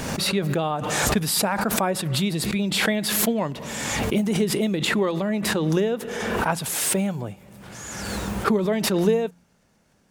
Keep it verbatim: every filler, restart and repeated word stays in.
of God through the sacrifice of Jesus, being transformed into his image, who are learning to live as a family, who are learning to live